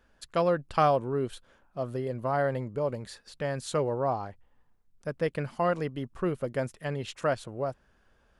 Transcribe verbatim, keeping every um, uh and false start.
Discolored tiled roofs of the environing buildings stand so awry that they can hardly be proof against any stress of weather.